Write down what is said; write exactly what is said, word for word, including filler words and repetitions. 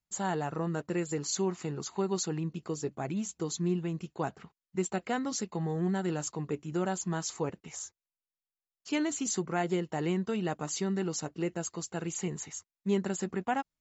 a la ronda tres del surf en los Juegos Olímpicos de París dos mil veinticuatro, destacándose como una de las competidoras más fuertes. Genesis subraya el talento y la pasión de los atletas costarricenses, mientras se prepara